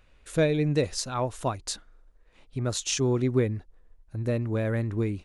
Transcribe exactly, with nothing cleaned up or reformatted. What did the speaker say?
Failing this, our fight. He must surely win, and then where end we?